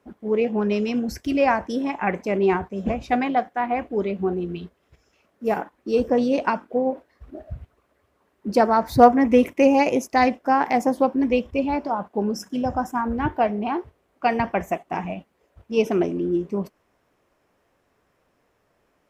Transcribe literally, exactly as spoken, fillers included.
पूरे होने में मुश्किलें आती हैं, अड़चनें आती हैं, समय लगता है पूरे होने में। या ये कहिए आपको जब आप स्वप्न देखते हैं इस टाइप का, ऐसा स्वप्न देखते हैं तो आपको मुश्किलों का सामना करना करना पड़ सकता है, ये समझ लीजिए। जो